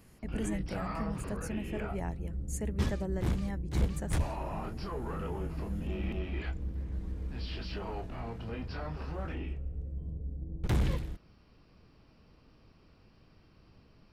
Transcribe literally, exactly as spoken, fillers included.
È presente anche una stazione ferroviaria, servita dalla linea Vicenza-Sapri. Oh, don't run away from me. It's just your whole power playtime ready.